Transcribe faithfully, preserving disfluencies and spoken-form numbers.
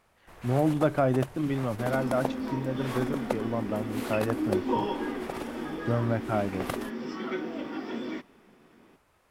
Ne oldu da kaydettim bilmiyorum. Herhalde açıp dinledim, dedim ki ulan ben bunu kaydetmemişim. Dön ve kaydet.